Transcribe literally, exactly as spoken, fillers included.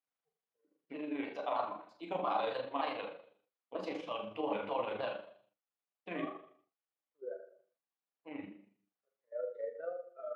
对对对，这啊，一个马的卖的，而且很多很多人的，对，是，嗯。OK OK， 那呃。